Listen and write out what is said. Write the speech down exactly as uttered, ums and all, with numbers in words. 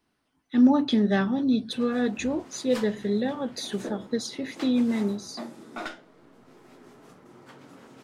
Am wakken daɣen yetturaǧu ṣṣyada fell-aɣ ad d-tessufeɣ tasfift i yiman-is.